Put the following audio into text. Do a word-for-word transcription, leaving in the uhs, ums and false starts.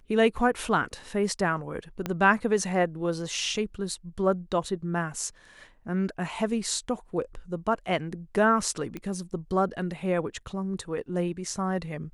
He lay quite flat, face downward, but the back of his head was a shapeless, blood-dotted mass, and a heavy stock-whip, the butt-end ghastly because of the blood and hair which clung to it, lay beside him.